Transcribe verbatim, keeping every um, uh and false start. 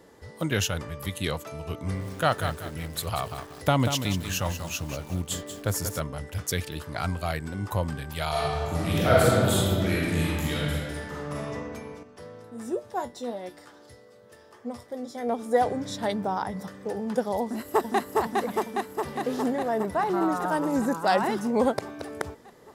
Und er scheint mit Vicky auf dem Rücken gar kein Problem zu haben. Damit stehen die Chancen schon mal gut, dass es dann beim tatsächlichen Anreiten im kommenden Jahr um die Herzensprobleme gehen wird. Super, Jack. Noch bin ich ja noch sehr unscheinbar einfach hier oben drauf. Ich nehme meine Beine nicht dran, ich sitze einfach nur.